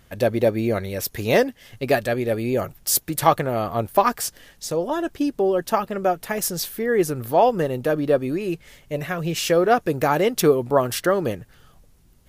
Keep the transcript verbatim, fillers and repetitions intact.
W W E on E S P N. It got W W E on talking uh, on Fox. So a lot of people are talking about Tyson Fury's involvement in W W E and how he showed up and got into it with Braun Strowman.